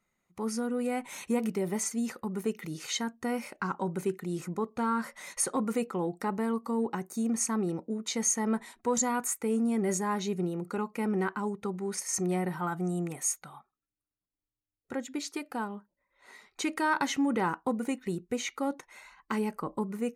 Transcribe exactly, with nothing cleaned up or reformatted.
Pozoruje, jak jde ve svých obvyklých šatech a obvyklých botách s obvyklou kabelkou a tím samým účesem pořád stejně nezáživným krokem na autobus směr hlavní město. Proč by štěkal? Čeká, až mu dá obvyklý piškot a jako obvykle